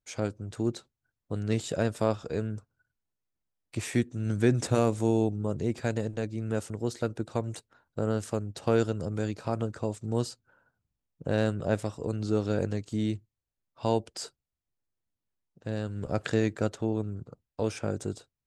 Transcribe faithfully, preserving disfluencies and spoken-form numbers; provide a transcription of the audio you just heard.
schalten tut und nicht einfach im gefühlten Winter, wo man eh keine Energien mehr von Russland bekommt, sondern von teuren Amerikanern kaufen muss, ähm, einfach unsere Energie Haupt ähm, Aggregatoren ausschaltet.